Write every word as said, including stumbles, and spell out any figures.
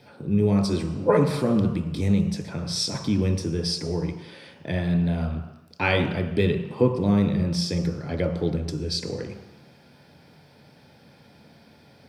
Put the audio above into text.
nuances right from the beginning to kind of suck you into this story. And um, I, I bit it, hook, line, and sinker. I got pulled into this story.